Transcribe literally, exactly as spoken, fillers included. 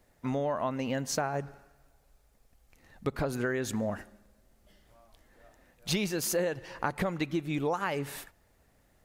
more on the inside? Because there is more. Jesus said, I come to give you life